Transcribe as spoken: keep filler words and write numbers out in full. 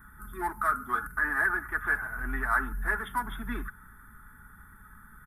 يرقد هذا الكفاءة اللي عين هذا شنو باش يضيف؟